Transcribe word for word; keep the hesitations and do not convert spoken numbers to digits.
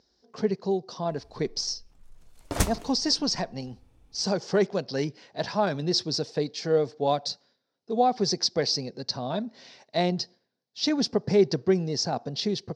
critical kind of quips. Now, of course, this was happening so frequently at home, and this was a feature of what the wife was expressing at the time, and she was prepared to bring this up, and she was prepared